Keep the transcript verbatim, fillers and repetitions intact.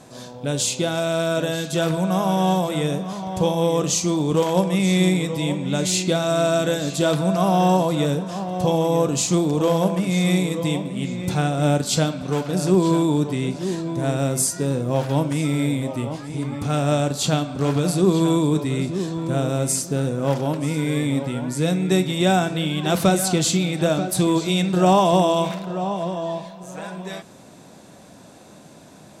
لشکر جوانای پرشور امیدیم، لشکر جوانای پرشور امیدیم، این پرچم رو به زودی دست آقا میدیم، این پرچم رو به زودی دست آقا میدیم. زندگی یعنی نفس کشیدم تو این راه،